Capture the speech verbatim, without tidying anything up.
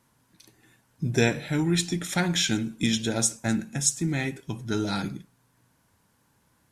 The heuristic function is just an estimate of the lag.